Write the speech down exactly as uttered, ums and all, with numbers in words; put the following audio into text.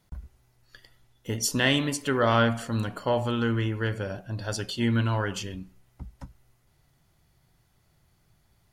Its name is derived from the Covalui River and has a Cuman origin.